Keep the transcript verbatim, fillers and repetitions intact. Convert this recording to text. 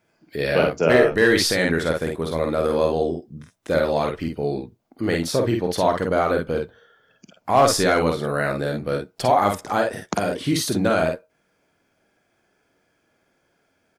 Yeah, but, uh, Barry Sanders, I think, was on another level that a lot of people, I mean, some people talk about it, but honestly, I wasn't around then. But talk, I, uh, Houston Nutt,